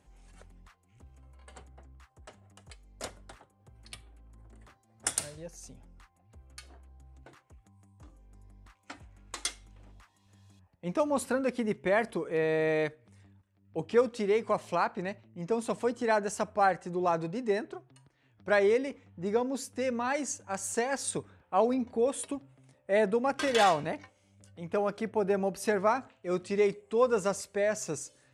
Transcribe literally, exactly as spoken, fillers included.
Aí assim. Então, mostrando aqui de perto é, o que eu tirei com a flap, né? Então, só foi tirada essa parte do lado de dentro, para ele, digamos, ter mais acesso ao encosto é, do material, né? Então, aqui podemos observar, eu tirei todas as peças